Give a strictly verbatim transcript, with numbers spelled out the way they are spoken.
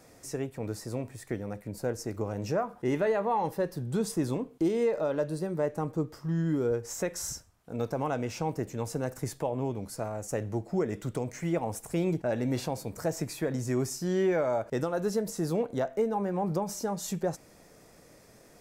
Séries qui ont deux saisons puisqu'il n'y en a qu'une seule, c'est Go Ranger. Et il va y avoir en fait deux saisons et euh, la deuxième va être un peu plus euh, sexe. Notamment la méchante est une ancienne actrice porno, donc ça, ça aide beaucoup. Elle est toute en cuir, en string. Euh, les méchants sont très sexualisés aussi. Euh, et dans la deuxième saison, il y a énormément d'anciens super